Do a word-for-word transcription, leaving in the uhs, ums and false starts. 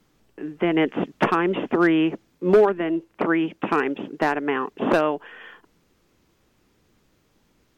then it's times three, more than three times that amount. So